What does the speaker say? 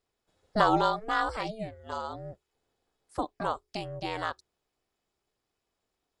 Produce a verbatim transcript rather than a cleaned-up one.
流浪貓喺元朗福樂徑嘅垃